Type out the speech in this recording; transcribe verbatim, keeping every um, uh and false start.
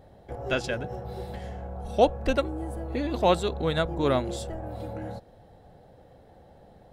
Tashadi. Xo'p dedim. E, hozir o'ynab ko'ramiz.